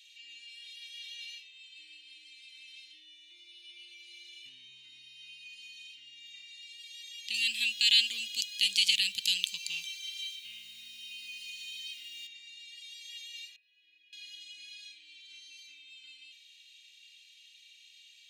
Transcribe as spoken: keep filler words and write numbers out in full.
Dengan hamparan rumput dan jajaran beton kokoh.